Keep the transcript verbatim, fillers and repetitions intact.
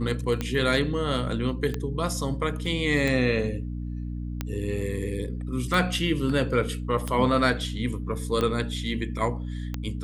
né? Pode gerar aí uma, ali uma perturbação para quem é, é para os nativos, né? Para tipo, a fauna nativa, para a flora nativa e tal. Então